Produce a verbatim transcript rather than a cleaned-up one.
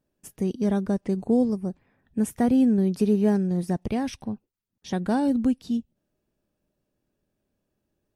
и рогатые головы, на старинную деревянную запряжку шагают быки.